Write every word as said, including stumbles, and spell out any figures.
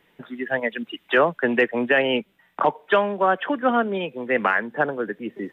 지지상에 좀 짙죠. 근데 굉장히 걱정과 초조함이 굉장히 많다는 걸 느낄 수 있어요.